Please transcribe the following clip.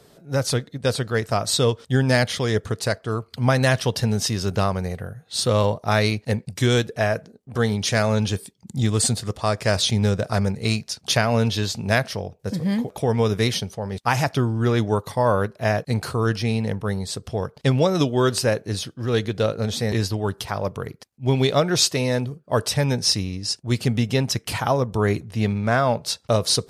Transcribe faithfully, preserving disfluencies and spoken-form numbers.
That's a that's a great thought. So you're naturally a protector. My natural tendency is a dominator. So I am good at bringing challenge. If you listen to the podcast, you know that I'm an eight. Challenge is natural. That's mm-hmm. a core motivation for me. I have to really work hard at encouraging and bringing support. And one of the words that is really good to understand is the word calibrate. When we understand our tendencies, we can begin to calibrate the amount of support